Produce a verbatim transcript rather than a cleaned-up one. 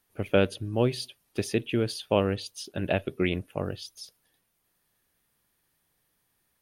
Prefers moist deciduous forests and evergreen forests.